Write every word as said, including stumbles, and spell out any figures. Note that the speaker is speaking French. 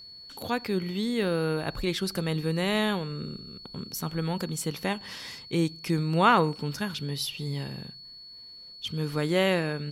Je crois que lui euh, a pris les choses comme elles venaient, on, on, simplement comme il sait le faire. Et que moi, au contraire, je me suis... Euh, je me voyais... Euh,